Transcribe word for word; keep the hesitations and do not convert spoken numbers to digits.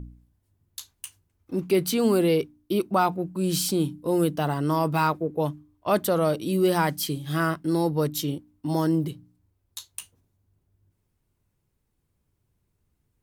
Nkechi nwere ikpo akwụkwọ isii o nwetara n'ọba akwụkwọ. Ọ chọrọ iweghachi ha n'ụbọchị Mọnde.